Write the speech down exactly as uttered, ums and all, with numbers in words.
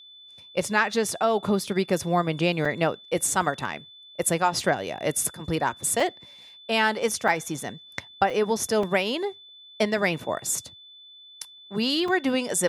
It's not just, oh, Costa Rica's warm in January. No, it's summertime. It's like Australia. It's the complete opposite. And it's dry season, but it will still rain in the rainforest. We were doing a zip